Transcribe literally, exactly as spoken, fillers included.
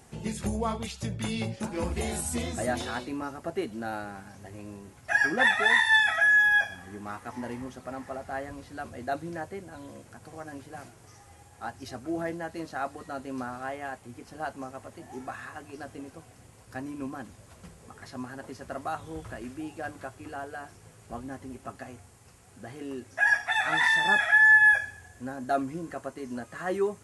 is who I wish to be. No, this is kaya sa ating mga kapatid na naging tulad ko, uh, yumakap na rin sa panampalatayang Islam, ay damhin natin ang katuruan ng Islam. At isabuhay natin sa abot natin makakaya. At higit sa lahat mga kapatid, ibahagi natin ito kanino man. Makasamahan natin sa trabaho, kaibigan, kakilala, huwag natin ipagkait. Dahil ang sarap na damhin kapatid na tayo